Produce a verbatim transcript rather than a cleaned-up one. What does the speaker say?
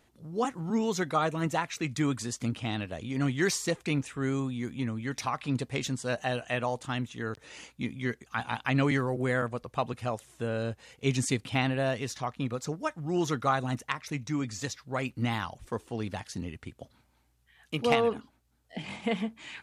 what rules or guidelines actually do exist in Canada? You know, you're sifting through, you you know, you're talking to patients at, at all times. You're, you, you're, I, I know you're aware of what the Public Health uh, Agency of Canada is talking about. So what rules or guidelines actually do exist right now for fully vaccinated people in well, Canada?